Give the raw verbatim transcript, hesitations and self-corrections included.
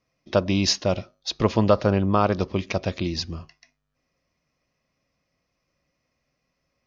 La città di Istar, sprofondata nel mare dopo il cataclisma.